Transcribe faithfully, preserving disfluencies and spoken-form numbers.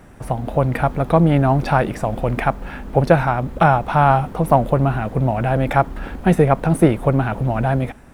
สองคนครับแล้วก็มีน้องชายอีกสองคนครับผมจะหาพาทั้งสองคนมาหาคุณหมอได้ไหมครับไม่สิครับทั้งสี่คนมาหาคุณหมอได้ไหมครับ